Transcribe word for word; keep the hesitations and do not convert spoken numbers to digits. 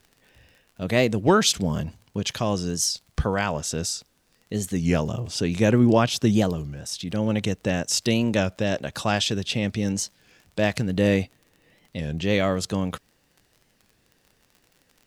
Okay, the worst one, which causes paralysis, is the yellow. So you got to watch the yellow mist. You don't want to get that. Sting got that in a Clash of the Champions back in the day, and J R was going.